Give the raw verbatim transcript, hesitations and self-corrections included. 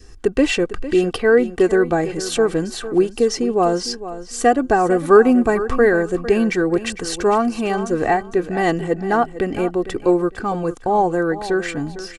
The bishop, being carried thither by his servants, weak as he was, set about averting by prayer the danger which the strong hands of active men had not been able to overcome with all their exertions.